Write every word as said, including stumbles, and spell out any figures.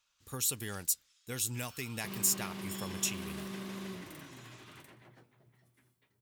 perseverance. There's nothing that can stop you from achieving it.